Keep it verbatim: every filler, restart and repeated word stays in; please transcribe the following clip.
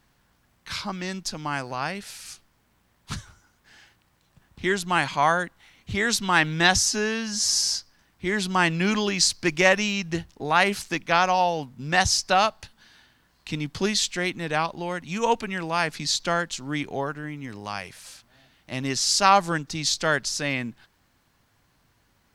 come into my life. Here's my heart. Here's my messes. Here's my noodly spaghettied life that got all messed up. Can you please straighten it out, Lord? You open your life, he starts reordering your life. And his sovereignty starts saying,